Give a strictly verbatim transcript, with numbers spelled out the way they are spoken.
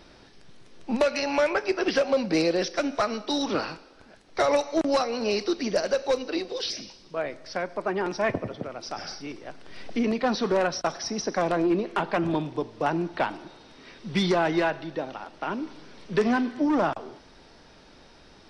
Bagaimana kita bisa membereskan Pantura kalau uangnya itu tidak ada kontribusi? Baik, saya pertanyaan saya kepada saudara saksi ya. Ini kan saudara saksi sekarang ini akan membebankan biaya di daratan dengan pulau.